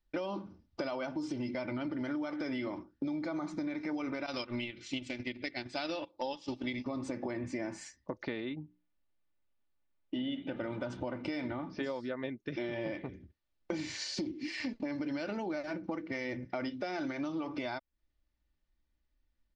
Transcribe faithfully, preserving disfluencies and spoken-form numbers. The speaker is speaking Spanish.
Pero te la voy a justificar, ¿no? En primer lugar te digo, nunca más tener que volver a dormir sin sentirte cansado o sufrir consecuencias. Ok, Y te preguntas por qué, ¿no? sí, obviamente. Eh, en primer lugar, porque ahorita al menos lo que hago